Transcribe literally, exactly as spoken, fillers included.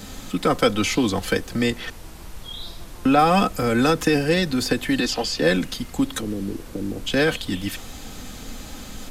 tout un tas de choses en fait. Mais là, euh, l'intérêt de cette huile essentielle qui coûte quand même extrêmement cher, qui est difficile